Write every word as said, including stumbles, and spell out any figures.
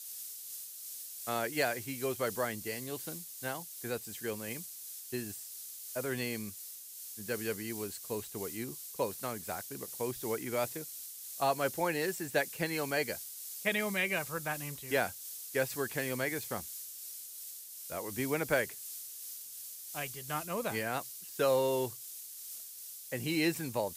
Uh, yeah, he goes by Bryan Danielson now, because that's his real name. His other name in W W E was close to what you, close, not exactly, but close to what you got to. Uh, my point is, is that Kenny Omega. Kenny Omega, I've heard that name too. Yeah. Guess where Kenny Omega's from? That would be Winnipeg. I did not know that. Yeah. So, and he is involved.